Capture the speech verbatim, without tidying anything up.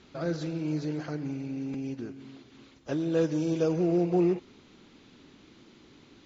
العزيز الحميد الذي له ملك